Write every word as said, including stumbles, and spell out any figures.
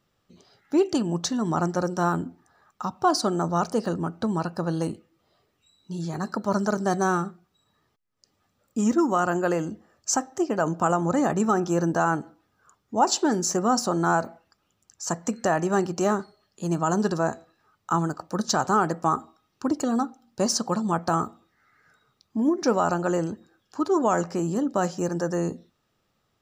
வீட்டை முற்றிலும் மறந்திருந்தான். அப்பா சொன்ன வார்த்தைகள் மட்டும் மறக்கவில்லை. நீ எனக்கு பிறந்திருந்தனா? இரு வாரங்களில் சக்தியிடம் பல முறை அடி வாங்கியிருந்தான். வாட்ச்மேன் சிவா சொன்னார், சக்திக்கிட்ட அடி வாங்கிட்டியா, இனி வளர்ந்துடுவ. அவனுக்கு பிடிச்சாதான் அடிப்பான், பிடிக்கலனா பேசக்கூட மாட்டான். மூன்று வாரங்களில் புது வாழ்க்கை இயல்பாகி இருந்தது.